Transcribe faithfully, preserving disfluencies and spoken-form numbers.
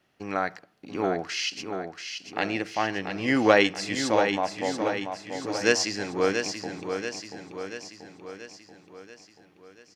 like, yo, sh- yo, sh- I need to find a new way to solve my problem because this isn't working. This isn't working. This isn't working. This isn't working. This isn't working.